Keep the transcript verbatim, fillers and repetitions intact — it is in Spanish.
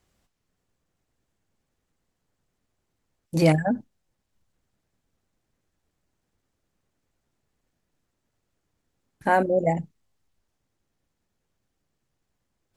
Ya, ah, mira.